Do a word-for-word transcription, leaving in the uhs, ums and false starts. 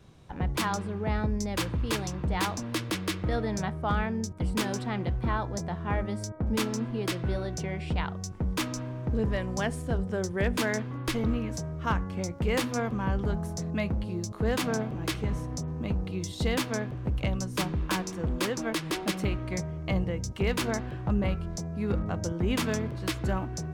My pals around, never feeling doubt. Building my farm, there's no time to pout. With the harvest moon, hear the villagers shout. Living west of the river, Penny's hot caregiver. My looks make you quiver, my kiss make you shiver. Like Amazon, I deliver, a taker and a giver. I'll make you a believer, just don't